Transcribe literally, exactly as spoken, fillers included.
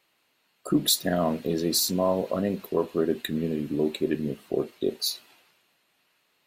Cookstown is a small unincorporated community located near Fort Dix.